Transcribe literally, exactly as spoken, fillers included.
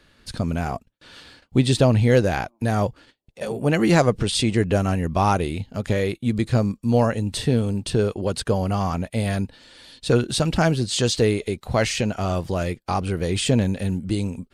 It's coming out. We just don't hear that. Now, whenever you have a procedure done on your body, okay, you become more in tune to what's going on. And so sometimes it's just a, a question of like observation and, and being